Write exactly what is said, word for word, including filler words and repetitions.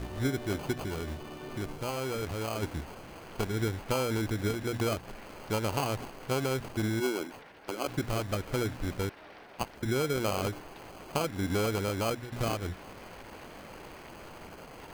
occupied by telescopes, the other large, hardly the other large